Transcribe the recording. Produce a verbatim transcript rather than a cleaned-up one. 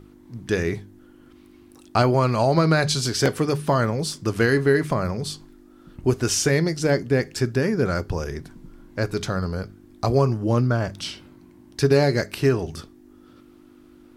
day. I won all my matches except for the finals, the very, very finals, with the same exact deck today that I played at the tournament. I won one match. Today I got killed.